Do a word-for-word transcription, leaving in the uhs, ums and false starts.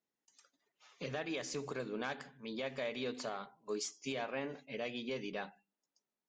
Edari azukredunak milaka heriotza goiztiarren eragile dira.